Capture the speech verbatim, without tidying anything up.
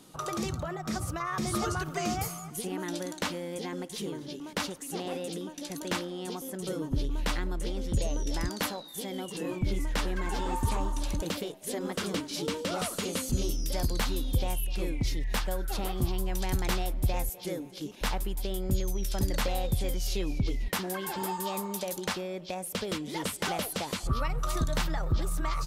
Damn, I look good, I'm a cutie. Chicks mad at me, cause they man want some booty. I'm a Benji babe, I don't talk to no groupies. Wear my jeans tight, they fit to my Gucci. Yes, it's me, double G, that's Gucci. Gold chain hanging around my neck, that's Dookie. Everything new, we from the bag to the shoe. We muy bien, very good, that's bougie. Let's go. Run to the flow, we smash